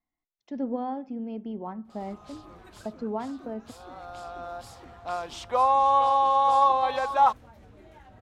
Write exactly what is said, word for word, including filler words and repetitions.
To the world, you may be one person, but to one person.